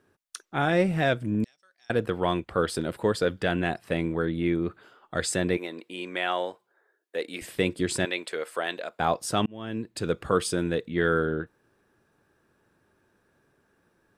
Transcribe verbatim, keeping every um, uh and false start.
I have never added the wrong person. Of course, I've done that thing where you are sending an email that you think you're sending to a friend about someone to the person that you're